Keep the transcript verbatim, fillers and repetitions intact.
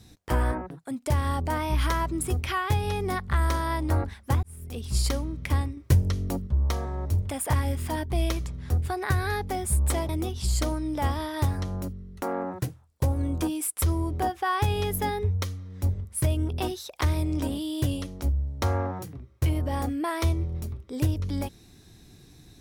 Und dabei haben sie keine Ahnung, was ich schon kann. Das Alphabet von A bis Z kenn ich schon lang. Um dies zu beweisen, sing ich ein Lied über mein Liebling.